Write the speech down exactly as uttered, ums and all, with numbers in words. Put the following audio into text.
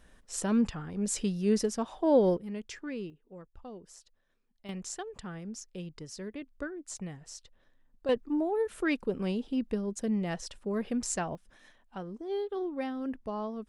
Sometimes he uses a hole in a tree or post, and sometimes a deserted bird's nest. But more frequently he builds a nest for himself, a little round ball of